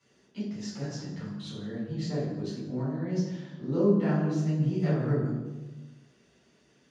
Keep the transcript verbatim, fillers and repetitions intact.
It disgusted Tom Sawyer, and he said it was the orneriest, low-downest thing he ever heard of.